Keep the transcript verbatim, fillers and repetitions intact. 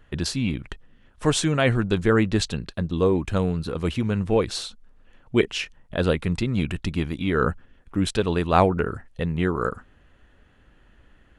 deceived, for soon I heard the very distant and low tones of a human voice, which, as I continued to give ear, grew steadily louder and nearer.